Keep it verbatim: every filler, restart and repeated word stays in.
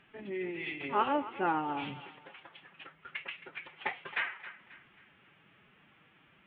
Hey. Awesome.